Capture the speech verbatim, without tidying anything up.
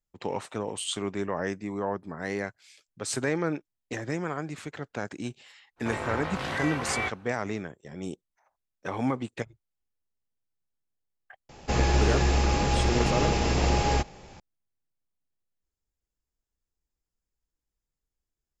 وتقف كده وقص له ديله عادي ويقعد معايا. بس دايما، يعني دايما عندي فكرة بتاعت ايه، ان الحيوانات دي بتتكلم بس مخبية علينا يعني. هما بيتكلموا بجد؟ انت بتشتمني فعلا؟